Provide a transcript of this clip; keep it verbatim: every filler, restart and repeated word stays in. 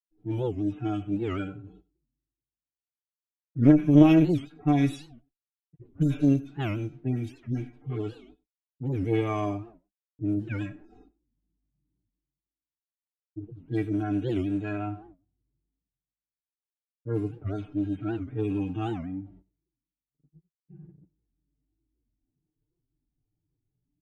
Recognized Christ, present and things because they are in death. Even and in there, every person who can't pay or dying.